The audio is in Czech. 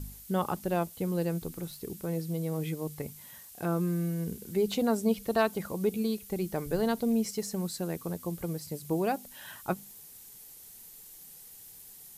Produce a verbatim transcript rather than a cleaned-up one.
No a teda těm lidem to prostě úplně změnilo životy. Um, většina z nich teda těch obydlí, který tam byli na tom místě, se museli jako nekompromisně zbourat a